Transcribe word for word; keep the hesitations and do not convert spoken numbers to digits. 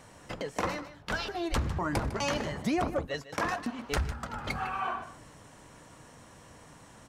Sam, I need it for a brain deal for this.